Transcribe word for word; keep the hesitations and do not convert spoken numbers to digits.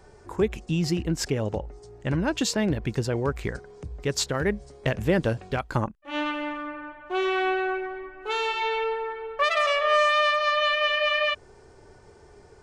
Quick, easy, and scalable. And I'm not just saying that because I work here. Get started at vanta dot com.